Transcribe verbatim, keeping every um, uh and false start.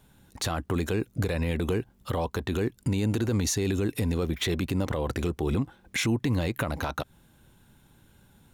ചാട്ടുളികൾ, ഗ്രനേഡുകൾ, റോക്കറ്റുകൾ, നിയന്ത്രിത മിസൈലുകൾ എന്നിവ വിക്ഷേപിക്കുന്ന പ്രവർത്തികൾ പോലും ഷൂട്ടിംഗായി കണക്കാക്കാം.